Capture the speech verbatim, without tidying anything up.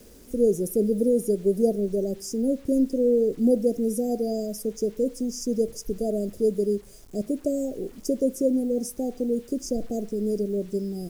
freze, să livreze guvernul de la Chișinău pentru modernizarea societății și recâștigarea încrederii atât a cetățenilor statului cât și a partenerilor din